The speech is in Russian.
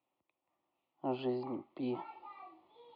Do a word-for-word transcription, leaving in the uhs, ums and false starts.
жизнь пи